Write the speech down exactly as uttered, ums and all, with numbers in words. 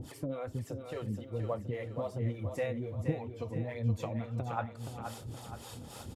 ci sono la sensazione di qualche cosa di serio corso, come non so, una trap,